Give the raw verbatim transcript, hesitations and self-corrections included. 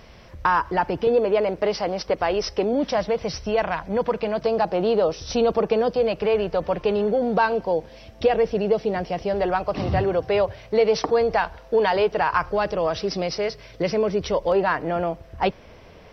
a la pequeña y mediana empresa en este país, que muchas veces cierra, no porque no tenga pedidos, sino porque no tiene crédito, porque ningún banco que ha recibido financiación del Banco Central Europeo le descuenta una letra a cuatro o a seis meses, les hemos dicho, oiga, no, no, hay